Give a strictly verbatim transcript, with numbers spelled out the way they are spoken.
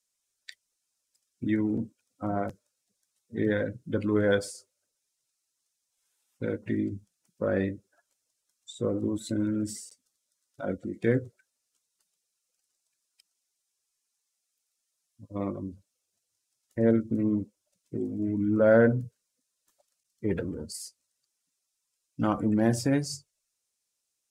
U R A W S Certified Solutions Architect. Um, help me to learn A W S. Now in message,